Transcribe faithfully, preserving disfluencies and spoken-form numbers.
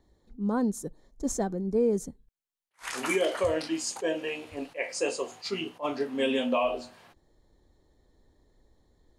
months to seven days. We are currently spending in excess of three hundred million dollars